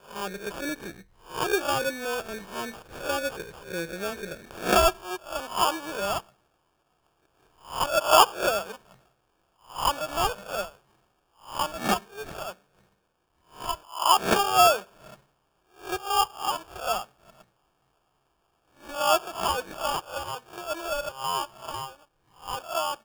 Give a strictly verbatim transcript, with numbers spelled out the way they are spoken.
on the facility. I provided more enhanced services to the residents. I'm here. I'm the doctor. I'm the nurse. I'm the doctor. I'm afterwards. No answer. No, I'm sorry, doctor. I'm still here. I'm sorry. I'm sorry.